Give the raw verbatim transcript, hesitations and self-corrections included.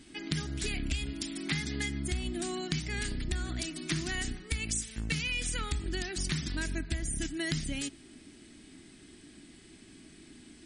Meteen.